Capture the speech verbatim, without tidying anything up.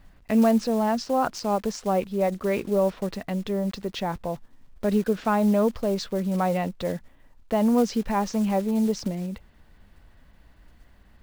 And when Sir Launcelot saw this light he had great will for to enter into the chapel, but he could find no place where he might enter. Then was he passing heavy and dismayed.